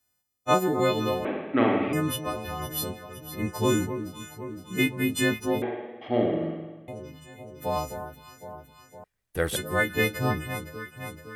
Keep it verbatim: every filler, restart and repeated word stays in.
Other well-known no. functions include deeply temporal home, father. There's a great day coming.